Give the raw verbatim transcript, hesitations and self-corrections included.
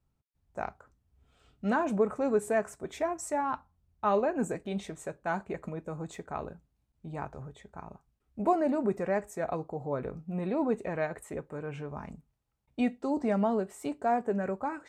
Так, наш бурхливий секс почався, але не закінчився так, як ми того чекали. Я того чекала. Бо не любить ерекція алкоголю, не любить ерекція переживань. І тут я мала всі карти на руках,